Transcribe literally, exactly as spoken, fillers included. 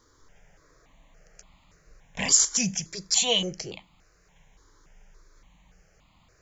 Простите, печеньки.